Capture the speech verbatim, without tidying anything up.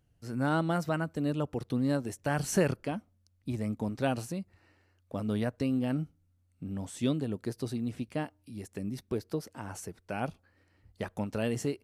Entonces, nada más van a tener la oportunidad de estar cerca y de encontrarse cuando ya tengan noción de lo que esto significa y estén dispuestos a aceptar y a contraer ese